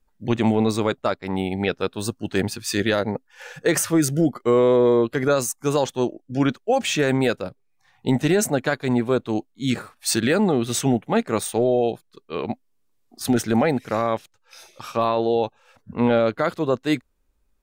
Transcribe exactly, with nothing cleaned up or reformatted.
будем его называть так, а не мета, а то запутаемся все реально. Экс-Facebook, э, когда сказал, что будет общая мета, интересно, как они в эту их вселенную засунут Microsoft, э, в смысле Minecraft, Halo, э, как туда Take